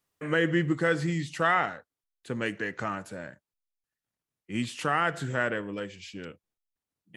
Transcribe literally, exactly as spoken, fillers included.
maybe because he's tried to make that contact. He's tried to have that relationship.